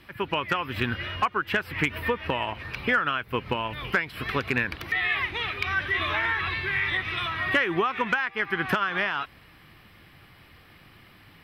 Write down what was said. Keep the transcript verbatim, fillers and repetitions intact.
Football Television, Upper Chesapeake football here on iFootball. Thanks for clicking in. Okay, welcome back after the timeout.